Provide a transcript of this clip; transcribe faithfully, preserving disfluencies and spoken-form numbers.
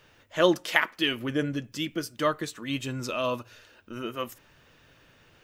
held captive within the deepest, darkest regions of... of